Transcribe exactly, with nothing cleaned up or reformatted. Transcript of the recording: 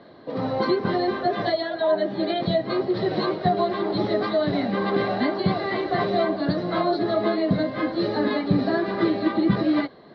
Численность постоянного населения тысяча триста восемьдесят человек. На территории поселка расположено более двадцати организаций и предприятий.